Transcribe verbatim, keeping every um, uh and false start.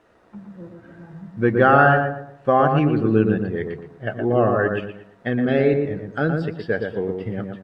The guy thought he was a lunatic at large and made an unsuccessful attempt